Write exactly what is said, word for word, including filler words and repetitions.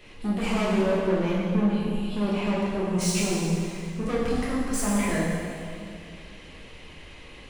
and the heavy-old woman whom he had held over the stream, with their peacock beside her.